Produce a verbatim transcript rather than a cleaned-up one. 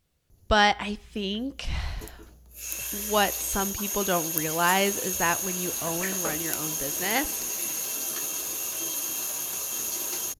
But I think what some people don't realize is that when you own and run your own business,